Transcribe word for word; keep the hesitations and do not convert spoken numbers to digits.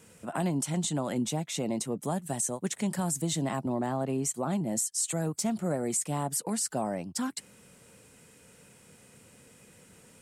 Unintentional injection into a blood vessel, which can cause vision abnormalities, blindness, stroke, temporary scabs, or scarring. Talk to